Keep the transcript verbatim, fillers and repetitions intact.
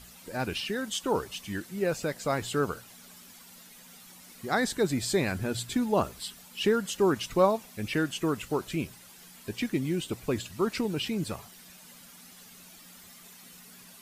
to add a shared storage to your E S X i server. The iSCSI SAN has two L U Ns, Shared Storage twelve and Shared Storage fourteen, that you can use to place virtual machines on.